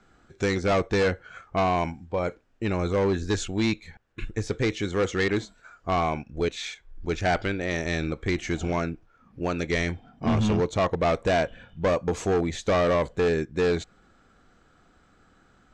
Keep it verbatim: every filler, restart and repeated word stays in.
things out there. Um, but, you know, as always, this week, it's the Patriots versus Raiders, um, which which happened, and, and the Patriots won won the game. Uh, mm-hmm. So we'll talk about that. But before we start off, there, there's